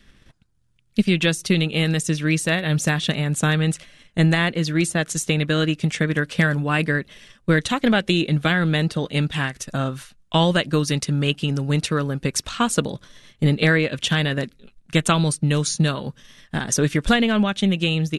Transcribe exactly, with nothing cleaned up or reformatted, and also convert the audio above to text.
If you're just tuning in, this is Reset. I'm Sasha Ann Simons, and that is Reset sustainability contributor Karen Weigert. We're talking about the environmental impact of all that goes into making the Winter Olympics possible in an area of China that gets almost no snow. Uh, so if you're planning on watching the games, the